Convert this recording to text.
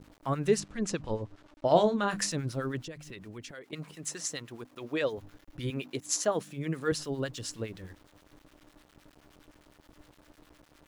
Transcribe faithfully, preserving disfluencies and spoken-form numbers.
On this principle, all maxims are rejected which are inconsistent with the will, being itself universal legislator.